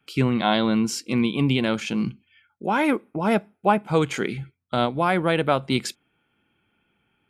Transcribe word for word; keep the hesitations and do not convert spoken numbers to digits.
Keeling Islands in the Indian Ocean. Why, why, why poetry? Uh, why write about the experience